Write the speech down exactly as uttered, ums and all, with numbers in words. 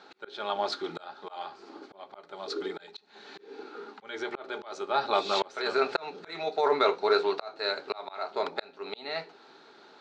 Trecem la mascul, da, la, la partea masculină aici. Un exemplar de bază, da, la dumneavoastră. Prezentăm primul porumbel cu rezultate la maraton pentru mine.